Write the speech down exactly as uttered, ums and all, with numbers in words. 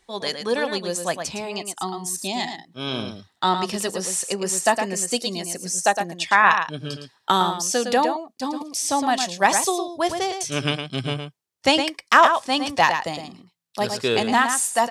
It, it literally was like tearing its own skin mm. um, because it was it was stuck in the stickiness. It was stuck in the trap. Mm-hmm. um, so don't don't so much wrestle with it. Mm-hmm, mm-hmm. Think out, think that thing. Like, that's good. And that's that